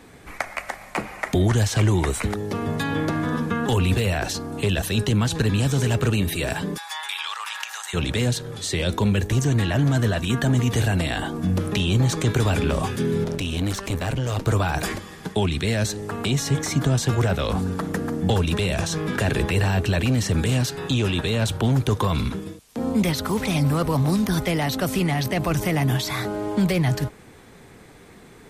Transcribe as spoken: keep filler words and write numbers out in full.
Pura salud. Oliveas, el aceite más premiado de la provincia. El oro líquido de Oliveas se ha convertido en el alma de la dieta mediterránea. Tienes que probarlo. Tienes que darlo a probar. Oliveas es éxito asegurado. Oliveas, carretera a Clarines en Beas y oliveas punto com. Descubre el nuevo mundo de las cocinas de porcelanosa. De Natura.